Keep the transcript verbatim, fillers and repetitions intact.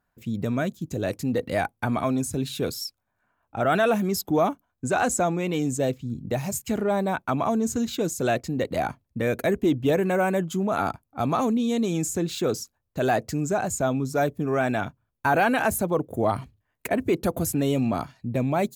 fi da maki talatin da ɗaya a ma'aunin Celsius. A ranar Alhamis kuwa za a samu yanayin zafi da hasken rana a ma'aunin Celsius talatin da ɗaya. Daga ƙarfe biyar na ranar Juma'a a ma'aunin yanayin Celsius talatin za a samu zafin rana. A ranar Asabar kuwa ƙarfe takwas na yamma da maki